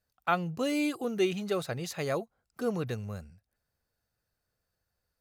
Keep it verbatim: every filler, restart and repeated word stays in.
आं बै उन्दै हिन्जावसानि सायाव गोमोदोंमोन।